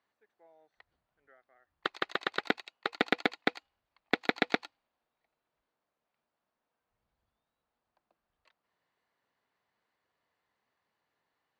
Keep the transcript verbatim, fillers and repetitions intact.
Six balls and dry fire.